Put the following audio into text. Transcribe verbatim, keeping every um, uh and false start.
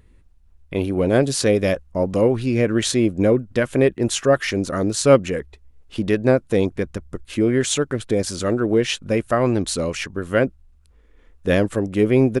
And he went on to say that although he had received no definite instructions on the subject, he did not think that the peculiar circumstances under which they found themselves should prevent them from giving the